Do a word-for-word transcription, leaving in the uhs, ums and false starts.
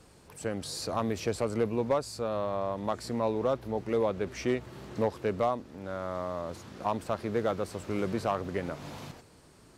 გვცემს ამის შესაძლებლობას მაქსიმალურად მოკლე ვადებში მოხდება ამ სახიდე გადასასვლელების აღდგენა.